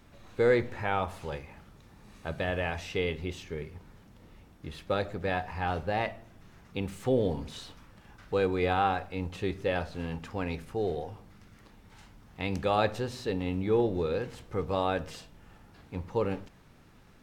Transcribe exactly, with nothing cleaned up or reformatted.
very powerfully about our shared history. You spoke about how that informs where we are in two thousand twenty-four and guides us, and in your words provides important